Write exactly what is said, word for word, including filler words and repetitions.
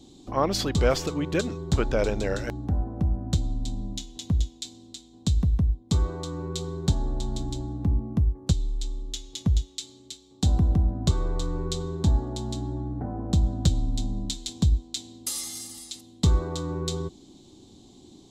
honestly best that we didn't put that in there.